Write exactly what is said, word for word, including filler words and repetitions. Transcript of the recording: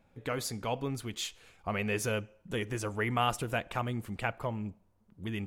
Ghosts and Goblins, which, I mean, there's a there's a remaster of that coming from Capcom within